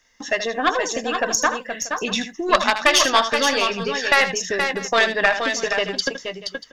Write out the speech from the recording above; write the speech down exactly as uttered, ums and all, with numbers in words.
En fait, j'ai vraiment essayé comme ça. Et du coup, après, chemin faisant, il y a eu des frais, parce que le problème de la France, c'est qu'il y a des trucs, il y a des trucs